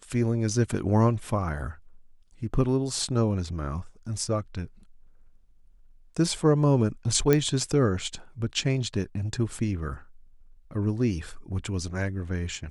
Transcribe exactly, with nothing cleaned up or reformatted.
feeling as if it were on fire. He put a little snow in his mouth and sucked it. This for a moment assuaged his thirst, but changed it into fever, a relief which was an aggravation.